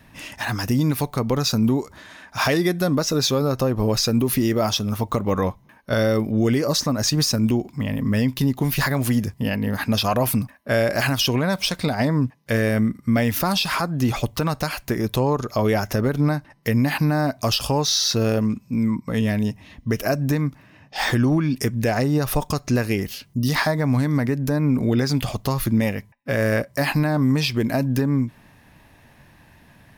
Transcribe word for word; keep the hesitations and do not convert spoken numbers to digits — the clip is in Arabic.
احنا محتاجين نفكر بره الصندوق. حقيقي جدا بسأل السؤال ده، طيب هو الصندوق فيه ايه بقى عشان نفكر براه؟ أه وليه اصلا اسيب الصندوق؟ يعني ما يمكن يكون في حاجه مفيده، يعني احنا عرفنا أه احنا في شغلنا بشكل عام أه ما ينفعش حد يحطنا تحت اطار او يعتبرنا ان احنا اشخاص أه يعني بتقدم حلول إبداعية فقط لا غير. دي حاجة مهمة جدا ولازم تحطها في دماغك. أه احنا مش بنقدم